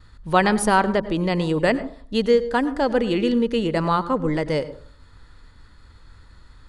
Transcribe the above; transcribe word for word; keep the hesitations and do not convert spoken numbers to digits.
வனம் சார்ந்த பின்னணியுடன் இது கண்கவர் எழில்மிகு இடமாக உள்ளது.